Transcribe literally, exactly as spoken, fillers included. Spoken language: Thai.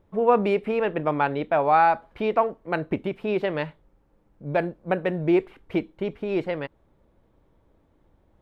พูดว่าบีฟพี่มันเป็นประมาณนี้แปลว่าพี่ต้องมันผิดที่พี่ใช่ไหมมันมันเป็นบีฟผิดที่พี่ใช่ไหม